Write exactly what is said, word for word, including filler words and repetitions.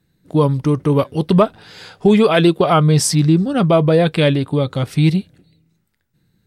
kuwa mtoto wa Utba. Huyu alikuwa amesilimu na baba yake alikuwa kafiri.